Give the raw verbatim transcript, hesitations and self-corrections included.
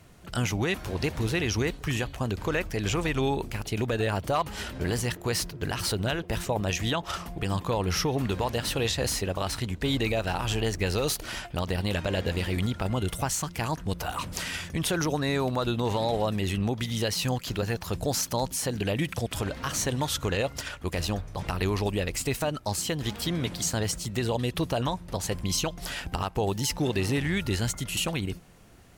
Un jouet pour déposer les jouets, plusieurs points de collecte, El Jovelo, quartier Lobadère à Tarbes, le Laser Quest de l'Arsenal, Perform à Juillan, ou bien encore le showroom de Bordère-sur-l'Échesse et la brasserie du Pays des Gaves à Argelès-Gazost. L'an dernier, la balade avait réuni pas moins de trois cent quarante motards. Une seule journée au mois de novembre, mais une mobilisation qui doit être constante, celle de la lutte contre le harcèlement scolaire. L'occasion d'en parler aujourd'hui avec Stéphane, ancienne victime, mais qui s'investit désormais totalement dans cette mission. Par rapport au discours des élus, des institutions, il est